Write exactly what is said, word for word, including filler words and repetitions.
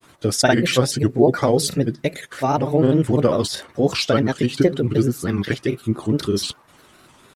Das zweigeschossige Burghaus mit Eckquaderungen wurde aus Bruchstein errichtet und besitzt einen rechteckigen Grundriss.